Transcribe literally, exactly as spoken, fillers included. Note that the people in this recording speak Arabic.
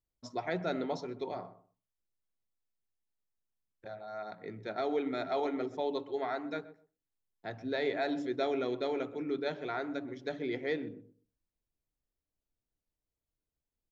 مصلحتها ان مصر تقع. انت اول ما اول ما الفوضى تقوم عندك، هتلاقي ألف دولة ودولة كله داخل عندك، مش داخل يحل.